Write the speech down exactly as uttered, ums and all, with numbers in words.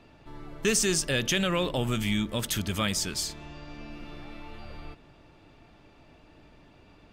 This is a general overview of two devices.